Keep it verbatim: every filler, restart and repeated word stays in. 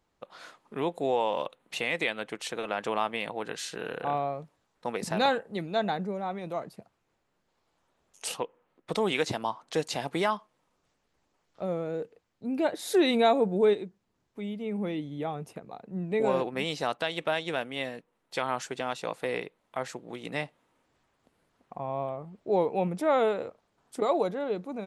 如果便宜点的就吃个兰州拉面或者是啊，东北你们那菜吧。儿你们那儿兰州拉面多少钱？臭，不都是一个钱吗？这钱还不一样？呃，应该是应该会不会不一定会一样钱吧？你那个我我没印象，但一般一碗面加上税加上小费二十五以内。啊，我我们这儿主要我这儿也不能